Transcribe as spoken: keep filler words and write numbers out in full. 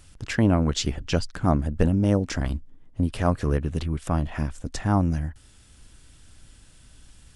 The train on which he had just come had been a mail train, and he calculated that he would find half the town there.